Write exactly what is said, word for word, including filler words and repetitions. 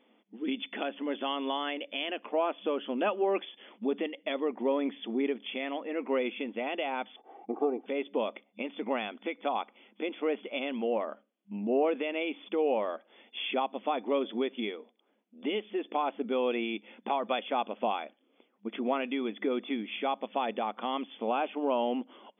Reach customers online and across social networks with an ever-growing suite of channel integrations and apps, including Facebook, Instagram, TikTok, Pinterest, and more. More than a store, Shopify grows with you. This is Possibility, powered by Shopify. What you want to do is go to shopify.com slash Rome